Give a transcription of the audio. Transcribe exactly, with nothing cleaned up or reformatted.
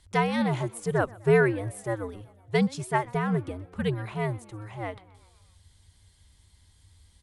Diana had stood up very unsteadily. Then she sat down again, putting her hands to her head.